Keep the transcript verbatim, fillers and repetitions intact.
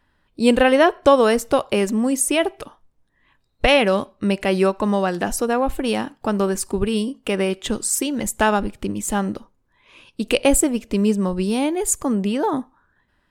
Y en realidad todo esto es muy cierto. Pero me cayó como baldazo de agua fría cuando descubrí que de hecho sí me estaba victimizando. Y que ese victimismo bien escondido